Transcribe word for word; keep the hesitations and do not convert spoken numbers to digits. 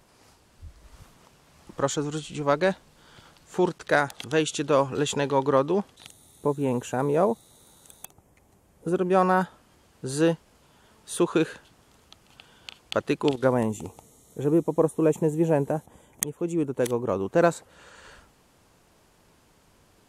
Proszę zwrócić uwagę, furtka, wejście do leśnego ogrodu, powiększam ją, zrobiona z suchych patyków gałęzi, żeby po prostu leśne zwierzęta nie wchodziły do tego ogrodu. Teraz